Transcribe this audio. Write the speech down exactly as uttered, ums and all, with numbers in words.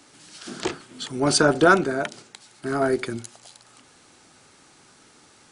So once I've done that, now I can